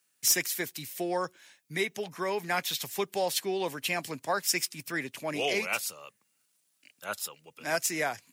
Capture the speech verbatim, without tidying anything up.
six fifty-four. Maple Grove, not just a football school, over Champlin Park, sixty-three to twenty-eight. Whoa, that's a that's a whooping. That's yeah,